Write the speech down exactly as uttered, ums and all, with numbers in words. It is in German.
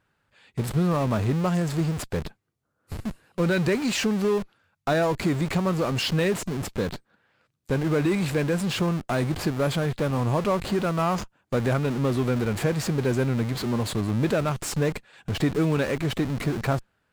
Jetzt müssen wir aber mal hinmachen, jetzt will ich ins Bett. Und dann denke ich schon so, ah ja, okay, wie kann man so am schnellsten ins Bett? Dann überlege ich währenddessen schon, ah, gibt es hier wahrscheinlich gleich noch einen Hotdog hier danach? Weil wir haben dann immer so, wenn wir dann fertig sind mit der Sendung, dann gibt es immer noch so, so einen Mitternachtssnack. Dann steht irgendwo in der Ecke, steht ein Kasten